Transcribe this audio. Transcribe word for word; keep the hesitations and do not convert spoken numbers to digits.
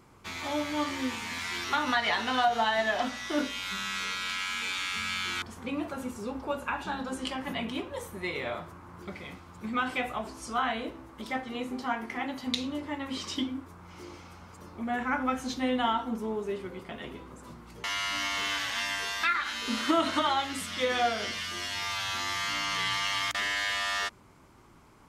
Mach mal die andere Seite. Das Ding ist, dass ich so kurz abschneide, dass ich gar kein Ergebnis sehe. Okay, ich mache jetzt auf zwei. Ich habe die nächsten Tage keine Termine, keine wichtigen. Und meine Haare wachsen schnell nach und so sehe ich wirklich keine Ergebnisse. I'm scared.